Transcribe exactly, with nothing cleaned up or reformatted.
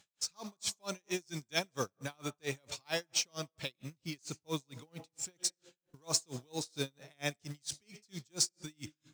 how much fun it is in Denver now that they have hired Sean Payton. He is supposedly going to fix Russell Wilson. And can you speak to just the